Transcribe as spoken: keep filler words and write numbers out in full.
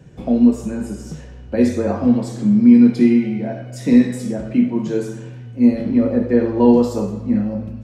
Homelessness is basically a homeless community. You got tents, you got people just in, you know, at their lowest of, you know,